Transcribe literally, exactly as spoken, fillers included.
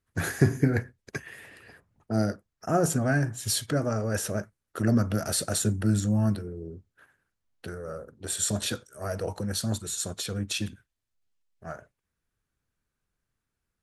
Ouais. Ah, c'est vrai, c'est super, euh, ouais, c'est vrai que l'homme a, be- a ce a ce besoin de, de, euh, de se sentir, ouais, de reconnaissance, de se sentir utile. Ouais.